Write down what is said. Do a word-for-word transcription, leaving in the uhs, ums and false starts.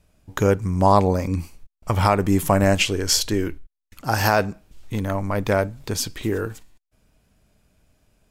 good modeling of how to be financially astute. I had, you know, my dad disappear.